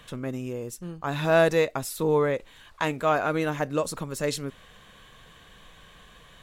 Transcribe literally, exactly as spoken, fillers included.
for many years. Mm. I heard it, I saw it, and guy, I mean, I had lots of conversations with